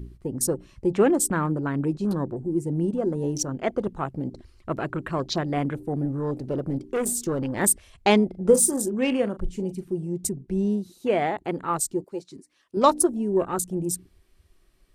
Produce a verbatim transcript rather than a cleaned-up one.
things. So they join us now on the line, Reggie Ngobo, who is a media liaison at the Department of Agriculture, Land Reform and Rural Development, is joining us. And this is really an opportunity for you to be here and ask your questions. Lots of you were asking these